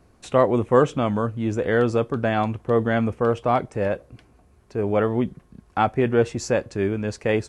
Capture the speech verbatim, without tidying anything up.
Start with the first number, use the arrows up or down to program the first octet to whatever we, I P address you set to. In this case,